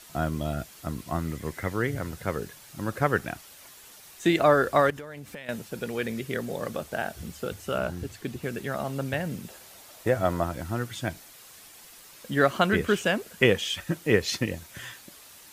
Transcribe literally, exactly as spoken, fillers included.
I'm uh, I'm on the recovery. I'm recovered. I'm recovered now. See, our our adoring fans have been waiting to hear more about that, and so it's uh mm. it's good to hear that you're on the mend. Yeah, I'm a hundred percent. You're a hundred percent? Ish, ish, yeah.